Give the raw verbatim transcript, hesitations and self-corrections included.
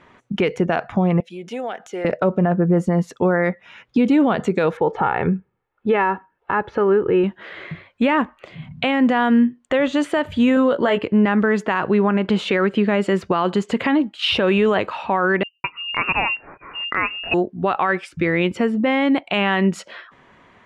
get to that point if you do want to open up a business or you do want to go full time. Yeah, absolutely. Yeah. And um, there's just a few like numbers that we wanted to share with you guys as well, just to kind of show you like hard what our experience has been and